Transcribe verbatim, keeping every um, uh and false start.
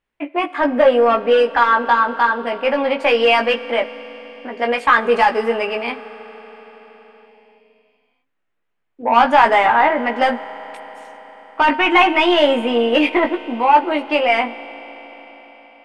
मैं थक गई हूँ अभी काम काम काम करके, तो मुझे चाहिए अब एक ट्रिप। मतलब मैं शांति चाहती हूँ जिंदगी में। बहुत ज्यादा यार, मतलब कॉर्पोरेट लाइफ नहीं है इजी। बहुत मुश्किल है।